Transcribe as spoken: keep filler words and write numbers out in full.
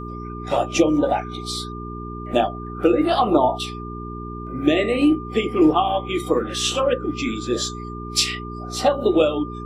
by John the Baptist. Now, believe it or not, many people who argue for an historical Jesus t tell the world